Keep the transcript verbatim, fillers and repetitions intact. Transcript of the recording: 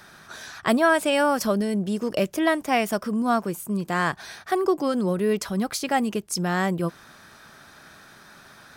안녕하세요. 저는 미국 애틀란타에서 근무하고 있습니다. 한국은 월요일 저녁 시간이겠지만 여...